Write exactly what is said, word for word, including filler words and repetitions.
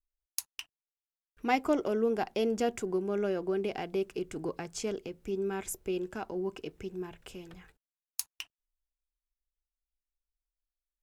Michael Olunga en jatugo moloyo gonde adek e tugo achiel e piny mar Spain ka owuok e piny mar Kenya.